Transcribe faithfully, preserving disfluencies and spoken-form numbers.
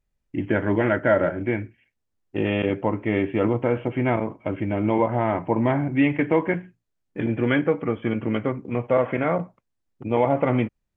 y te arrugan la cara, ¿entiendes? Eh, porque si algo está desafinado, al final no vas a, por más bien que toques el instrumento, pero si el instrumento no está afinado, no vas a transmitir